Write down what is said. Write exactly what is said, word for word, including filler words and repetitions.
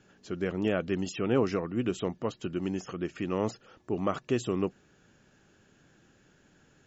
Ce dernier a démissionné aujourd'hui de son poste de ministre des Finances pour marquer son opposition